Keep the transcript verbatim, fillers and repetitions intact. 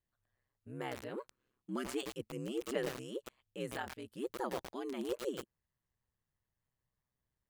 Madam, مجھے اتنی جلدی اضافے کی توقع نہیں تھی!